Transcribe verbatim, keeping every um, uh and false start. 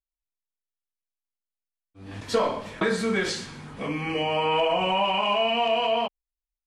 So let's do this.